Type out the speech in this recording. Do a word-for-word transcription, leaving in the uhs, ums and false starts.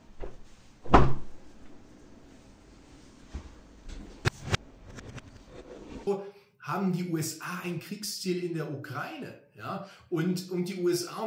Haben die U S A ein Kriegsziel in der Ukraine, ja? Und, und die U S A